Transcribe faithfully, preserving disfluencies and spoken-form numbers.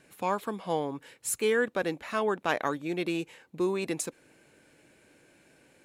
far from home, scared but empowered by our unity, buoyed and supported.